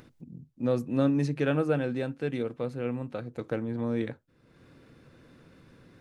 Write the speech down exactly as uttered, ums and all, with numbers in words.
Nos, no, ni siquiera nos dan el día anterior para hacer el montaje, toca el mismo día.